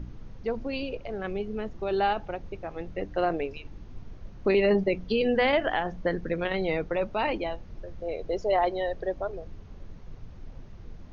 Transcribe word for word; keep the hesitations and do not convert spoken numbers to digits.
Yo fui en la misma escuela prácticamente toda mi vida. Fui desde kinder hasta el primer año de prepa y ya después de, de ese año de prepa me...